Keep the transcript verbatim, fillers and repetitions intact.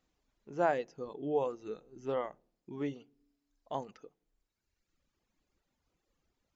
That was the win aunt.